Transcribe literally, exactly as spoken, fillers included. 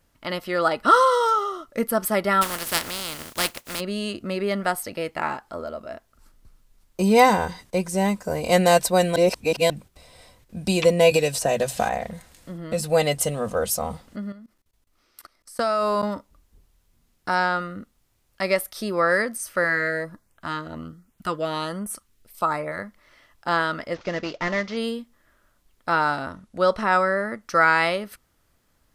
And if you're like, oh, it's upside down, what does that mean? Like, maybe maybe investigate that a little bit. Yeah, exactly. And that's when like, it can be the negative side of fire, mm-hmm. is when it's in reversal. Mm-hmm. So, um, I guess keywords for um, the wands, fire, um, is going to be energy, uh, willpower, drive,